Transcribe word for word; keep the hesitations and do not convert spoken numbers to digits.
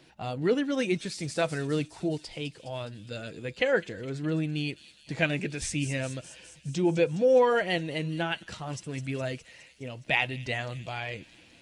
Uh, really, really interesting stuff and a really cool take on the, the character. It was really neat to kind of get to see him do a bit more and, and not constantly be like, you know, batted down by